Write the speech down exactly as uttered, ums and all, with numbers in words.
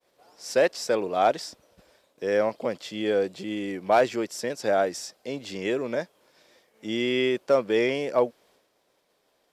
sete celulares, é uma quantia de mais de oitocentos reais em dinheiro, né? E também